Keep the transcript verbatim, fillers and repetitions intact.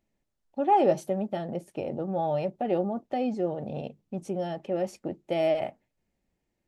トライはしてみたんですけれども、やっぱり思った以上に道が険しくて、